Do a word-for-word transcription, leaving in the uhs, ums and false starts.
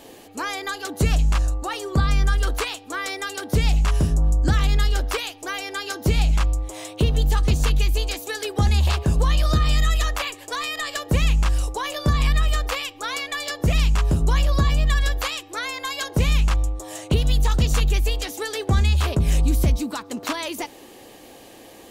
Lying on your dick. Why you lying on your dick? Lying on your dick. Lying on your dick. Lying on your dick. He be talking shit cause he just really wanna hit. Why you lying on your dick? Lying on your dick. Why you lying on your dick? Lying on your dick. Why you lying on your dick? Lying on your dick. He be talking shit cause he just really wanna hit. You said you got them plays that